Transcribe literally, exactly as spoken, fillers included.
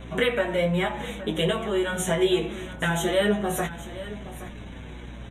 pre-pandemia y que no pudieron salir. La mayoría de los pasajeros